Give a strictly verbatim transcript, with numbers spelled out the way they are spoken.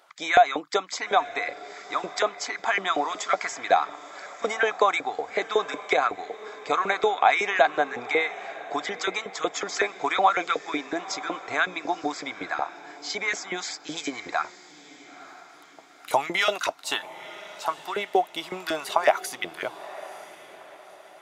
기아 영 점 칠 명대 영 점 칠팔 명으로 추락했습니다. 혼인을 꺼리고 해도 늦게 하고 결혼해도 아이를 안 낳는 게 고질적인 저출생 고령화를 겪고 있는 지금 대한민국 모습입니다. 씨비에스 뉴스 이희진입니다. 경비원 갑질, 참 뿌리 뽑기 힘든 사회 악습인데요.